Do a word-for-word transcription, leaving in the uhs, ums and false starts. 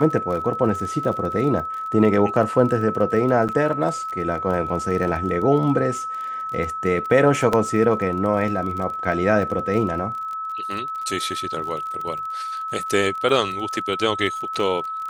porque el cuerpo necesita proteína. Tiene que buscar fuentes de proteína alternas que la pueden conseguir en las legumbres, este, pero yo considero que no es la misma calidad de proteína, ¿no? Ujú. Sí, sí, sí, tal cual, tal cual. Este, perdón, Gusti, pero tengo que justo